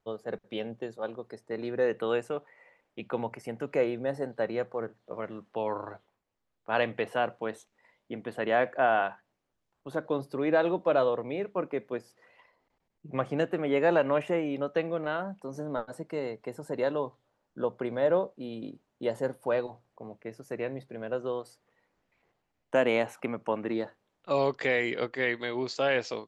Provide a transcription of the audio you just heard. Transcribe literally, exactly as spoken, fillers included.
o serpientes o algo que esté libre de todo eso. Y como que siento que ahí me asentaría por, por, por para empezar, pues, y empezaría a, pues, a construir algo para dormir, porque pues imagínate, me llega la noche y no tengo nada, entonces me hace que, que eso sería lo, lo primero, y, y hacer fuego, como que eso serían mis primeras dos tareas que me pondría. Ok, ok, me gusta eso.